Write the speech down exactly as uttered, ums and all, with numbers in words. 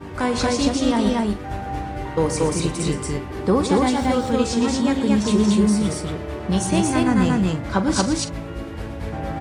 会社 シーティーアイ を設立、同社代表取締役に就任する。にせんななねん株式